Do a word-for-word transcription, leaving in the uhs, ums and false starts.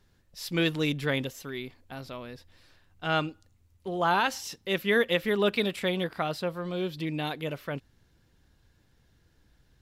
smoothly drained a three, as always. Um, last, if you're if you're looking to train your crossover moves, do not get a French.